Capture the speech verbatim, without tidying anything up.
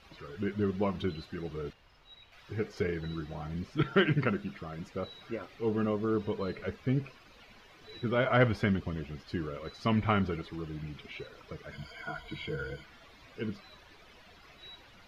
That's right. They, they would love to just be able to hit save and rewind and kind of keep trying stuff yeah. over and over. But like, I think, because I, I have the same inclinations too, right? Like sometimes I just really need to share it. Like I have to share it. And it's,